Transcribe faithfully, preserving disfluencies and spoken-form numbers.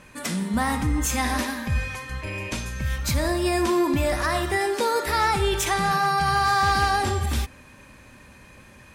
路漫长，彻夜无眠，爱的路太长。